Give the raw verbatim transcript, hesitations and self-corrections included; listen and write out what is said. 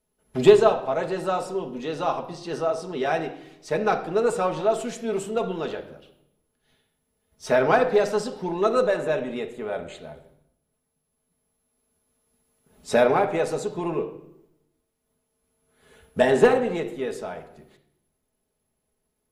Bu ceza para cezası mı? Bu ceza hapis cezası mı? Yani senin hakkında da savcılar suç duyurusunda bulunacaklar. Sermaye Piyasası Kurulu'na da benzer bir yetki vermişlerdi. Sermaye Piyasası Kurulu benzer bir yetkiye sahipti.